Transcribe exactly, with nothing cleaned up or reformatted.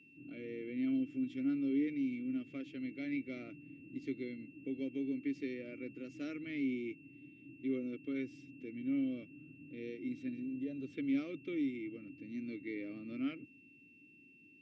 eh, veníamos funcionando bien y una falla mecánica hizo que poco a poco empiece a retrasarme y, y bueno, después terminó eh, incendiándose mi auto y bueno, teniendo que abandonar.